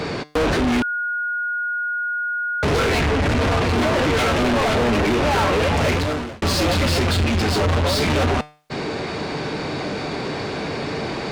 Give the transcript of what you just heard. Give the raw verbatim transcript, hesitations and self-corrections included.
sixty-six meters above sea level.